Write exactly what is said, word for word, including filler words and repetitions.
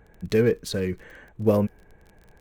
do it. So while